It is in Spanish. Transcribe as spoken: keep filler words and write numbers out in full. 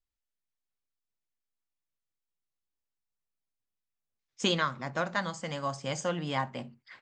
Sí, no, la torta no se negocia, eso olvídate.